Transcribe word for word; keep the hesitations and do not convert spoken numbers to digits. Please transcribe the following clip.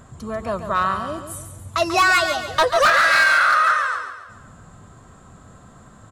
Do you want to go rides? A lion! A lion!